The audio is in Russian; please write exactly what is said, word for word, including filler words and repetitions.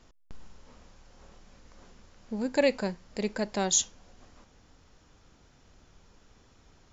выкройка трикотаж